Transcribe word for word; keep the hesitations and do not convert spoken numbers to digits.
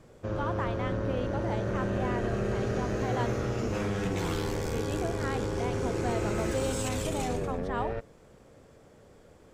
Có tài năng khi có thể tham gia được hạng trong Thailand. Vị trí thứ hai đang thuộc về vận động viên mang số đeo không sáu.